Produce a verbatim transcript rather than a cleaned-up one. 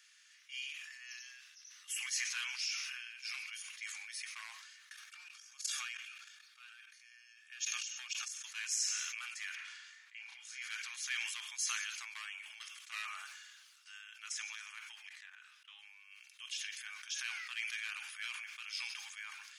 e uh, solicitamos, uh, junto do Executivo Municipal, que tudo fosse feito para que esta resposta se pudesse manter. Inclusive, trouxemos ao Conselho também uma deputada de, na Assembleia da República do, do Distrito de Viana do Castelo para indagar o Governo e para, junto do Governo,